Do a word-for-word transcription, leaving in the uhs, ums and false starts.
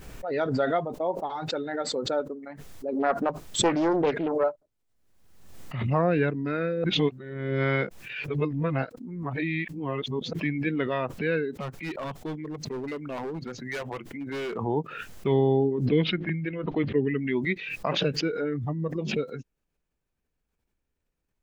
हाँ यार, जगह बताओ कहाँ चलने का सोचा है तुमने? लाइक मैं अपना शेड्यूल देख लूंगा। हाँ यार, मैं भी सोच अ, मतलब मन है भाई, तुम्हारे दो से तीन दिन लगा आते हैं ताकि आपको मतलब प्रॉब्लम ना हो, जैसे कि आप वर्किंग हो तो दो से तीन दिन में तो कोई प्रॉब्लम नहीं होगी। आप सच अ, हम मतलब